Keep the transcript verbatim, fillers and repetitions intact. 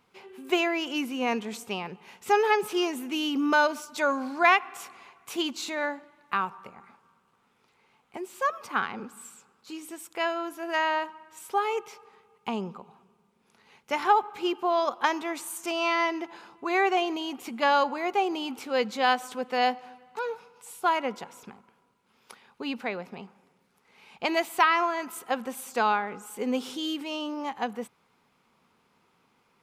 Very easy to understand. Sometimes he is the most direct teacher out there. And sometimes Jesus goes at a slight angle to help people understand where they need to go, where they need to adjust with a mm, slight adjustment. Will you pray with me? In the silence of the stars, in the heaving of the